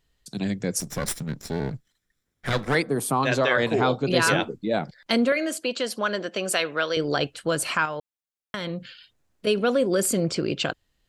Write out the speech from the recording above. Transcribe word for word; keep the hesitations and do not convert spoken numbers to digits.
And I think that's a testament to how great their songs are and cool. how good yeah. they sounded. Yeah. And during the speeches, one of the things I really liked was how and they really listened to each other.